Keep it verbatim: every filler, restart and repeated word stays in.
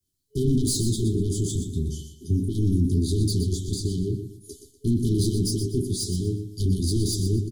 Onde são os nossos setores, incluindo inteligência artificial, inteligência artificial, energia solar,